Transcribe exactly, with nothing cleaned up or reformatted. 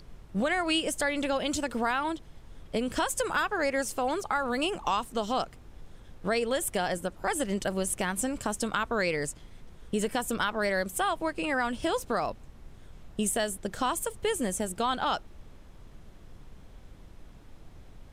Winter wheat is starting to go into the ground, and custom operators' phones are ringing off the hook. Ray Liska is the president of Wisconsin Custom Operators. He's a custom operator himself working around Hillsboro. He says the cost of business has gone up.